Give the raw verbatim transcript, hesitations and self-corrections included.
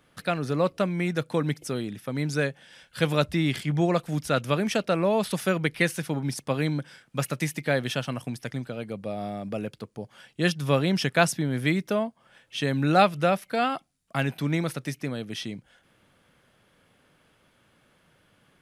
כאן, זה לא תמיד הכל מקצועי, לפעמים זה חברתי, חיבור לקבוצה, דברים שאתה לא סופר בכסף או במספרים בסטטיסטיקה היבשה שאנחנו מסתכלים כרגע ב- בלפטופ פה. יש דברים שקספי מביא איתו, שהם לאו דווקא הנתונים הסטטיסטיים היבשים.